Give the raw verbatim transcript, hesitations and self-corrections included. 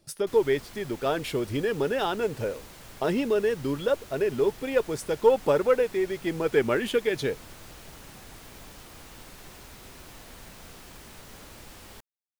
પુસ્તકો વેચતી દુકાન શોધીને મને આનંદ થયો. અહીં મને દુર્લભ અને લોકપ્રિય પુસ્તકો પરવડે તેવી કિંમતે મળી શકે છે.